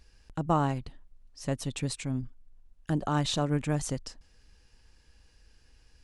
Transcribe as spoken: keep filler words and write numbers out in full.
"Abide," said Sir Tristram, "and I shall redress it."